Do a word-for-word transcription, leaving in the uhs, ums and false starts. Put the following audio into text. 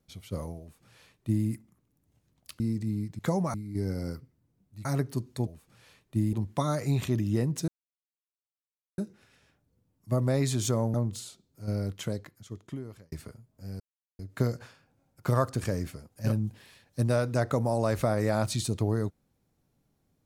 of zo. Of die, die, die, die komen die, uh, die eigenlijk tot, tot die een paar ingrediënten waarmee ze zo'n uh, track een soort kleur geven, uh, k- karakter geven. En, ja. en daar, daar komen allerlei variaties, dat hoor je ook